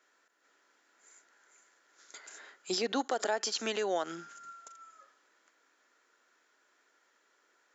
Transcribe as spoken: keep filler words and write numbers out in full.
еду потратить миллион